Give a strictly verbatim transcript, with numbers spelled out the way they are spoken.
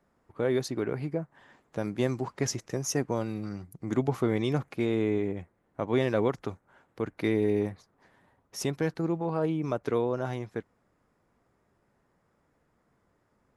buscar ayuda psicológica, también busque asistencia con grupos femeninos que apoyan el aborto, porque siempre en estos grupos hay matronas, hay enfermeras